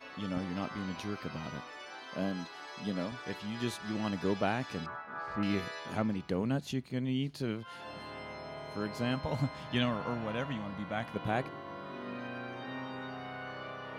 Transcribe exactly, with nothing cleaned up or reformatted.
you know, you're not being a jerk about it. And, you know, if you just, you want to go back and see how many donuts you can eat, to, for example, you know, or, or whatever, you want to be back at the pack,